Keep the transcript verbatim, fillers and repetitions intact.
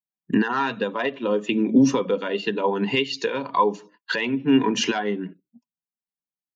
Nahe der weitläufigen Uferbereiche lauern Hechte auf Renken und Schleien.